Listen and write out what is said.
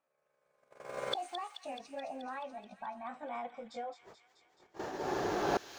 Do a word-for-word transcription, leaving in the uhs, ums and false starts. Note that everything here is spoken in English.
His lectures were enlivened by mathematical jokes.